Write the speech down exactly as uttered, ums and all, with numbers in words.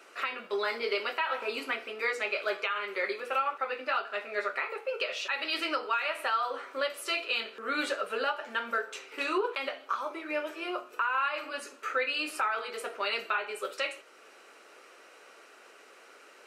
kind of blended in with that. Like I use my fingers and I get like down and dirty with it all. Probably can tell because my fingers are kind of pinkish. I've been using the Y S L lipstick in Rouge Volupte number two, and I'll be real with you, I was pretty sorely disappointed by these lipsticks.